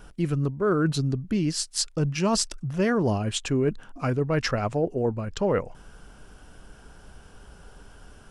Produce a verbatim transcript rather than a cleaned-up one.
Even the birds and the beasts adjust their lives to it, either by travel or by toil.